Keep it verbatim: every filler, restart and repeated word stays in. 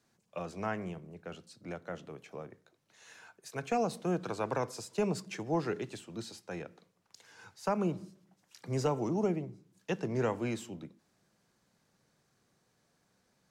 знание, мне кажется, для каждого человека. Сначала стоит разобраться с тем, из чего же эти суды состоят. Самый низовой уровень – это мировые суды.